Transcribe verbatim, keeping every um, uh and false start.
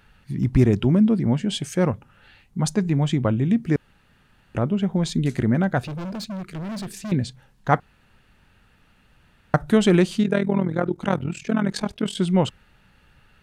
Υπηρετούμε το δημόσιο συμφέρον. Είμαστε δημόσιοι υπαλλήλοι πληρώνουμε κράτος, έχουμε συγκεκριμένα καθήκοντα, συγκεκριμένες ευθύνες. Κάποιος ελέγχει τα οικονομικά του κράτους και είναι ανεξάρτητος θεσμός.